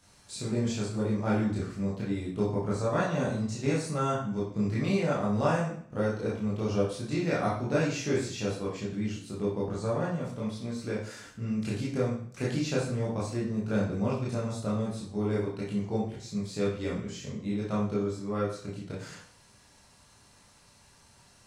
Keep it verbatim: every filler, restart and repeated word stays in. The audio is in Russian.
Все время сейчас говорим о людях внутри доп. Образования. Интересно, вот пандемия, онлайн, про это, это мы тоже обсудили. А куда еще сейчас вообще движется доп. Образование? В том смысле, какие-то, какие сейчас у него последние тренды? Может быть, оно становится более вот таким комплексным, всеобъемлющим? Или там развиваются какие-то